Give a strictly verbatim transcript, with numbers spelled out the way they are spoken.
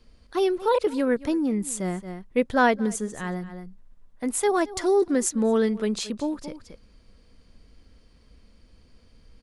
"I am quite of your opinion, sir," replied Missus Allen, "and so I told Miss Morland when she bought it.